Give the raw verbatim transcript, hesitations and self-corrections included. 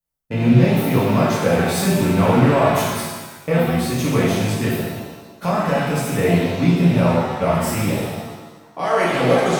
And you may feel much better simply knowing your options. Every situation is different. Contact us today at we can help dot c a. All right, now what was